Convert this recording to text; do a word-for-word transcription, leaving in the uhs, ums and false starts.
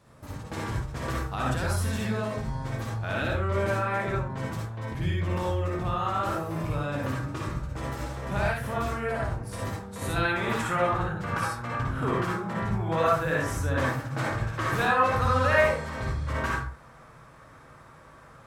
I'm just as you go, and everywhere I go, people only part of the plan. Packed from reals, singing trumpets, what they say. They're all